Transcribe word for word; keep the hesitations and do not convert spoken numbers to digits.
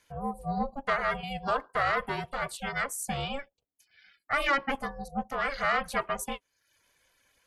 O vulco tava ali lotado, eu tava tirando a senha. Aí eu apertando nos botões errados, já passei